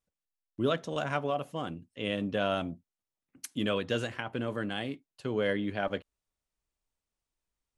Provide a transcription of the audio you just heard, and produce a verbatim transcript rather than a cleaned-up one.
we like to have a lot of fun. And, um, you know, it doesn't happen overnight to where you have a